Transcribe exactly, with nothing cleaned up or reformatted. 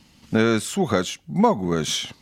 E, słuchać mogłeś.